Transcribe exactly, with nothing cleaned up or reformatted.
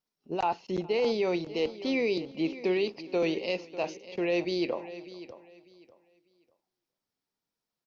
La sidejoj de tiuj distriktoj estas Treviro.